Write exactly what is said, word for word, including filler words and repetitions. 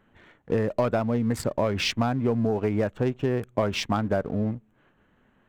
آدمایی مثل آیشمن یا موقعیتایی که آیشمن در اون